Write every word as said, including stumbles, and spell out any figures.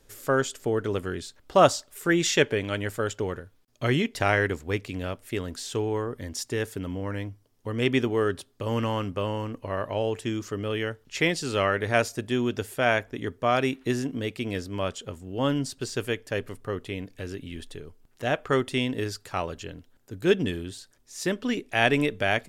first four deliveries, plus free shipping on your first order. Are you tired of waking up feeling sore and stiff in the morning? Or maybe the words bone on bone are all too familiar? Chances are it has to do with the fact that your body isn't making as much of one specific type of protein as it used to. That protein is collagen. The good news, simply adding it back